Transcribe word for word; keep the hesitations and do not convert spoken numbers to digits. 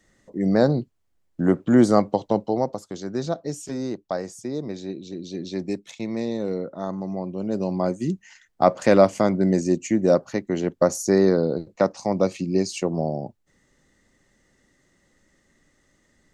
humaine le plus important pour moi, parce que j'ai déjà essayé, pas essayé, mais j'ai j'ai- j'ai- j'ai déprimé euh, à un moment donné dans ma vie, après la fin de mes études et après que j'ai passé euh, quatre ans d'affilée sur mon,